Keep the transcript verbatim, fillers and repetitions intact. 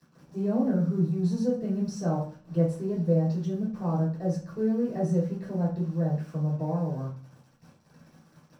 The owner who uses a thing himself gets the advantage in the product as clearly as if he collected rent from a borrower.